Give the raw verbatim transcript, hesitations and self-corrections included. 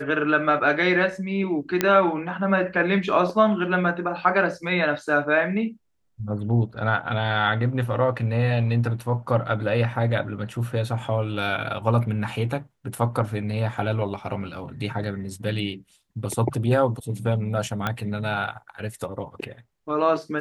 غير لما ابقى جاي رسمي وكده، وان احنا ما نتكلمش اصلا غير لما تبقى الحاجه رسميه نفسها، فاهمني؟ مظبوط. انا انا عاجبني في ارائك ان هي ان انت بتفكر قبل اي حاجه، قبل ما تشوف هي صح ولا غلط من ناحيتك، بتفكر في ان هي حلال ولا حرام الاول. دي حاجه بالنسبه لي اتبسطت بيها، واتبسطت بيها من المناقشه معاك، ان انا عرفت ارائك يعني. خلاص.